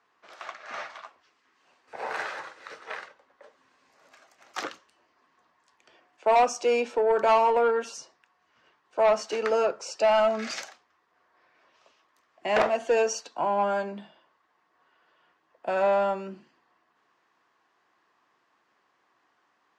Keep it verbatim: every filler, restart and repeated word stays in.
Frosty, four dollars. Frosty Look stones. Amethyst on um,